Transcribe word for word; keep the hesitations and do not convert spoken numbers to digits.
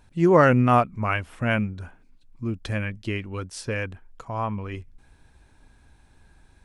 "You are not my friend," Lieutenant Gatewood said calmly.